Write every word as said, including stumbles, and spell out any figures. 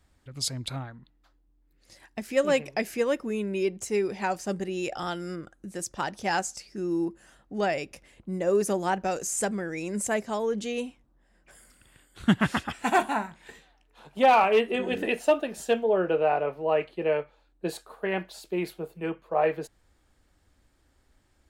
at the same time. I feel like mm-hmm. I feel like we need to have somebody on this podcast who like knows a lot about submarine psychology. Yeah, it, it, it it's something similar to that of like, you know, this cramped space with no privacy.